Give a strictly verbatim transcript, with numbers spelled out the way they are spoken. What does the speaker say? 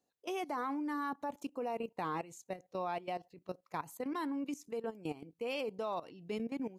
ed ha una particolarità rispetto agli altri podcaster, ma non vi svelo niente e do il benvenuto